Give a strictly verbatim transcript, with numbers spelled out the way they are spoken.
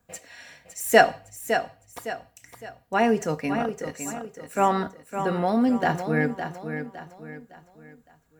So, so, so, so, why are we talking why about are we talking this? About this? From, from the moment that we're, that we're, that we're, that we're, that we're,